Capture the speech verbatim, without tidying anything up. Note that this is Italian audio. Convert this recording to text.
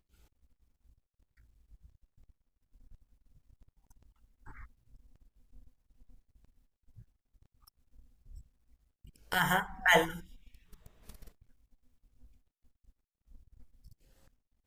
Ah, bello.